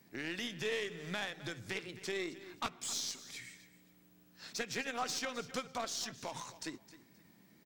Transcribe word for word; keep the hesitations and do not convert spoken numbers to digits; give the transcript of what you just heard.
l'idée même de vérité absolue. Cette génération ne peut pas supporter